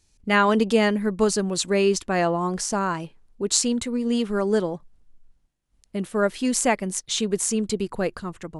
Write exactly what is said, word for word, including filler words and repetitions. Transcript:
Now and again her bosom was raised by a long sigh, which seemed to relieve her a little, and for a few seconds she would seem to be quite comfortable.